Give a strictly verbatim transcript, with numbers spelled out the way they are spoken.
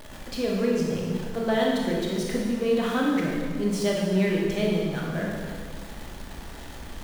To your reasoning, the land bridges could be made a hundred instead of merely ten in number.